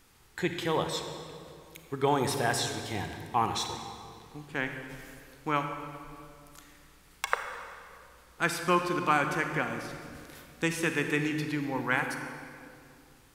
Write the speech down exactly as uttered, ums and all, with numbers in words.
Could kill us. We're going as fast as we can, honestly. Okay. Well, I spoke to the biotech guys. They said that they need to do more rats